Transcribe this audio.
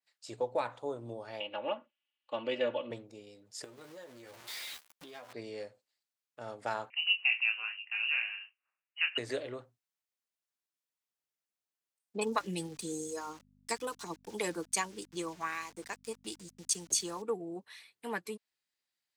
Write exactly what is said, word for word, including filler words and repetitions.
chỉ có quạt thôi, mùa hè nóng lắm. Còn bây giờ bọn mình thì sướng hơn rất là nhiều. Đi học thì ờ, vào rưỡi rưỡi luôn. Bên bọn mình thì ờ, các lớp học cũng đều được trang bị điều hòa từ các thiết bị trình chiếu đủ, nhưng mà tuy